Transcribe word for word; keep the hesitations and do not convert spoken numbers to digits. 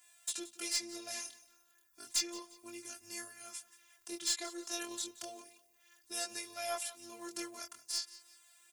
stood pacing the land, until, when he got near enough, they discovered that it was a boy. Then they laughed and lowered their weapons.